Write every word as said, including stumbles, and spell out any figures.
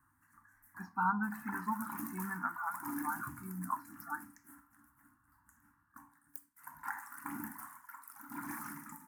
Es behandelt philosophische Themen anhand von Beispielen aus der Zeit.